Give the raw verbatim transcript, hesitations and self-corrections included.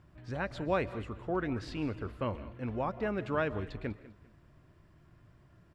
Zach's wife was recording the scene with her phone and walked down the driveway to confirm